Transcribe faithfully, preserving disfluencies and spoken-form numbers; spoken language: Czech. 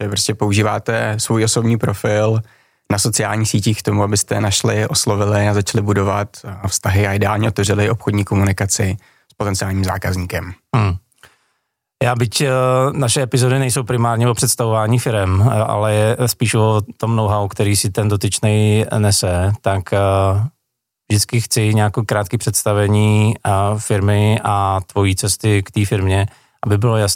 že prostě používáte svůj osobní profil na sociálních sítích k tomu, abyste našli, oslovili a začali budovat vztahy a ideálně otevřeli obchodní komunikaci s potenciálním zákazníkem. Hmm. Já byť naše epizody nejsou primárně o představování firem, ale je spíš o tom know-how, který si ten dotyčnej nese, tak vždycky chci nějaké krátké představení firmy a tvojí cesty k té firmě, aby bylo jasné,